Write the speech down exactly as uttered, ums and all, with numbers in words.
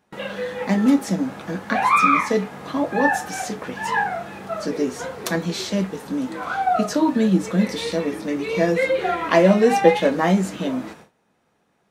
I met him and asked him, I said, How, what's the secret to this? And he shared with me. He told me he's going to share with me because I always patronize him.